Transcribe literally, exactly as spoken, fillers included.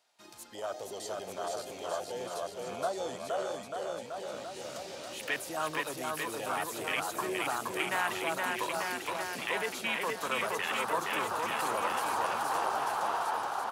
piatok do sedemnástej najoj, najoj, najoj, najoj. Špeciálnu edíciu Rádia Krisku vám prináša najväčší podporovateľ športu.